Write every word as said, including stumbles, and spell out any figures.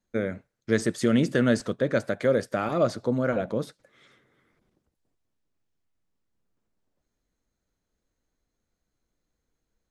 Eh, recepcionista en una discoteca, ¿hasta qué hora estabas o cómo era la cosa?